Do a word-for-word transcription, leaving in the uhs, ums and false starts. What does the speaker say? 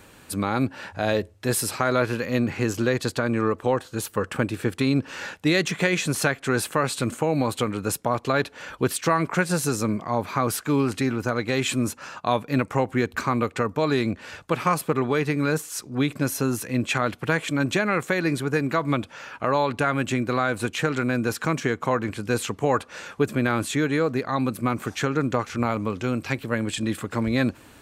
Man. Uh, this is highlighted in his latest annual report, this for twenty fifteen. The education sector is first and foremost under the spotlight, with strong criticism of how schools deal with allegations of inappropriate conduct or bullying. But hospital waiting lists, weaknesses in child protection and general failings within government are all damaging the lives of children in this country, according to this report. With me now in studio, the Ombudsman for Children, Doctor Niall Muldoon. Thank you very much indeed for coming in.